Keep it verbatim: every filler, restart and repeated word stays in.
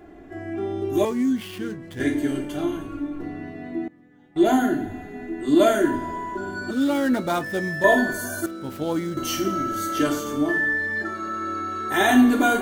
Though you should take your time. Learn, learn, learn about them both before you choose just one. And about